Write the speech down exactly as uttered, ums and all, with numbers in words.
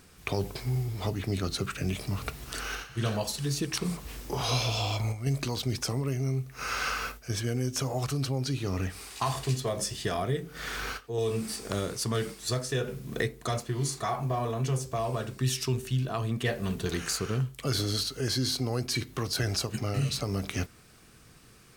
Da habe ich mich halt selbstständig gemacht. Wie lange machst du das jetzt schon? Oh, Moment, lass mich zusammenrechnen. Es wären jetzt so achtundzwanzig Jahre. achtundzwanzig Jahre. Und äh, sag mal, du sagst ja ganz bewusst Gartenbau, Landschaftsbau, weil du bist schon viel auch in Gärten unterwegs, oder? Also es ist, es ist neunzig Prozent, sagt man, sind wir Gärten.